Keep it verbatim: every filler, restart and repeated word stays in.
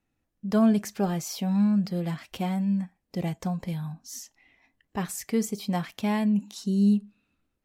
dans l'exploration de l'arcane de la tempérance, parce que c'est une arcane qui